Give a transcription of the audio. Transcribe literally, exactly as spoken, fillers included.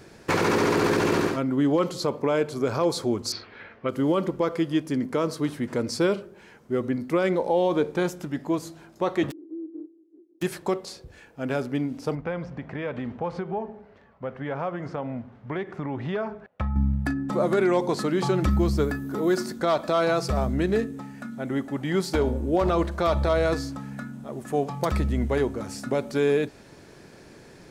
And we want to supply it to the households. But we want to package it in cans which we can sell. We have been trying all the tests because packaging is difficult and has been sometimes declared impossible. But we are having some breakthrough here. A very local solution because the waste car tires are many, and we could use the worn-out car tires for packaging biogas. But uh,